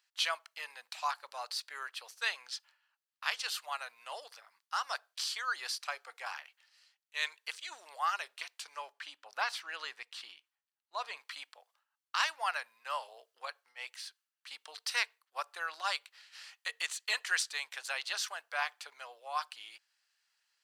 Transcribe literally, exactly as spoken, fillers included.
jump in and talk about spiritual things. I just want to know them. I'm a curious type of guy. And if you want to get to know people, that's really the key. Loving people. I want to know what makes people tick, what they're like. It's interesting because I just went back to Milwaukee